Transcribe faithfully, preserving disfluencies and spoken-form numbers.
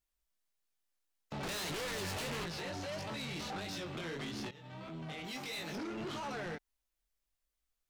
Now here is Kenner's S S B Smash Up Derby set, and you can hoot and holler.